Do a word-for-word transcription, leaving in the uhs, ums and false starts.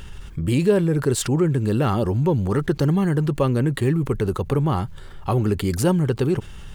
பீகார்ல இருக்கிற ஸ்டூடண்ட்டுங்க எல்லாம் ரொம்ப முரட்டுத்தனமா நடந்துப்பாங்கன்னு கேள்விப்பட்டதுக்கு அப்புறமா அவங்களுக்கு எக்ஸாம் நடத்தவே